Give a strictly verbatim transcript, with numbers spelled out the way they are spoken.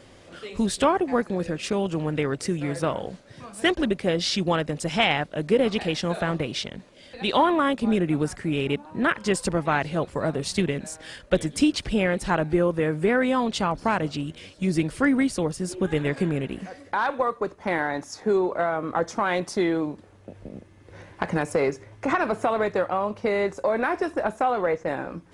who started working with her children when they were two years old, simply because she wanted them to have a good educational foundation. The online community was created not just to provide help for other students, but to teach parents how to build their very own child prodigy using free resources within their community. I work with parents who um, are trying to, how can I say this, kind of accelerate their own kids, or not just accelerate them,